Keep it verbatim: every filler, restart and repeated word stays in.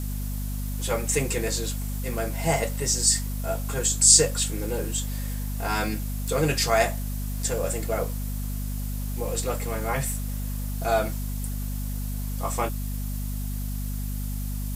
So I'm thinking this is, in my head, this is uh, closer to six from the nose. Um, so I'm going to try it, so I think about what it's like in my mouth. Um, I'll find